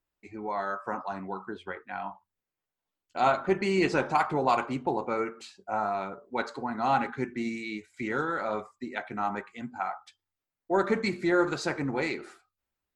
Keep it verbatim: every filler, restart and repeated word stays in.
who are frontline workers right now. Uh, could be, as I've talked to a lot of people about uh, what's going on, it could be fear of the economic impact, or it could be fear of the second wave.